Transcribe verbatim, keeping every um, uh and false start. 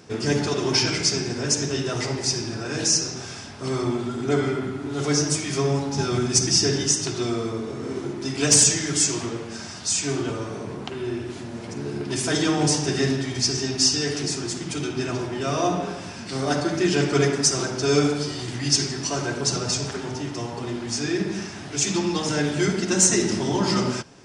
Directeur de recherche au C N R S, médaille d'argent du C N R S. Euh, la, la voisine suivante, euh, les spécialistes de, euh, des glaçures sur, le, sur le, les, les faïences italiennes du, du seizième siècle et sur les sculptures de Della Robbia. Euh, à côté, j'ai un collègue conservateur qui, lui, s'occupera de la conservation préventive dans, dans les musées. Je suis donc dans un lieu qui est assez étrange.